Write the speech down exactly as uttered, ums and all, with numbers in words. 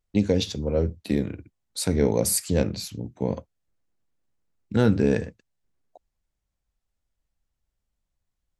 理解してもらうっていう作業が好きなんです、僕は。なので、